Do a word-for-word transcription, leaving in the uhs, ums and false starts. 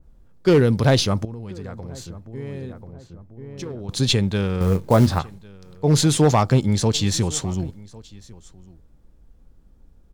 个人不太喜欢波伦威这家公司，因为就我之前的观察，公司说法跟营收其实是有出入。